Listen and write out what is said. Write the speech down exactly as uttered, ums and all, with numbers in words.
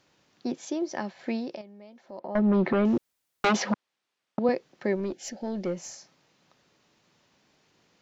its aims are free and meant for all migrant work permit holders